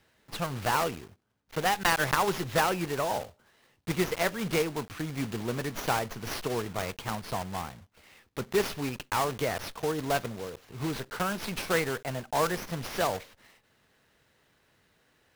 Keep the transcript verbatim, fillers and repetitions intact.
term value. For that matter, how is it valued at all? Because every day we're previewed the limited sides of the story by accounts online. But this week, our guest, Corey Leavenworth, who is a currency trader and an artist himself,